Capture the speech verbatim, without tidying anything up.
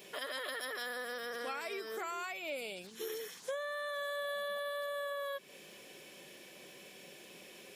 Why are you crying?